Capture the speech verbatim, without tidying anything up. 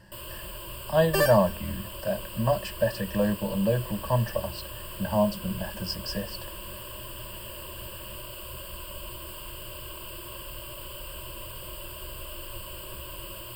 I would argue that much better global and local contrast enhancement methods exist.